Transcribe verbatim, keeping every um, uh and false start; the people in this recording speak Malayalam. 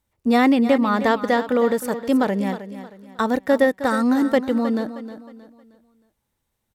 ഞാൻ എന്റെ മാതാപിതാക്കളോട് സത്യം പറഞ്ഞാൽ അവർക്കത് താങ്ങാൻ പറ്റുമോന്ന്